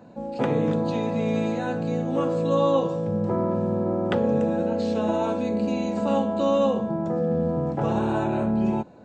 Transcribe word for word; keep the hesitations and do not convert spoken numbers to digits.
Quem diria que uma flor era a chave que faltou para abrir?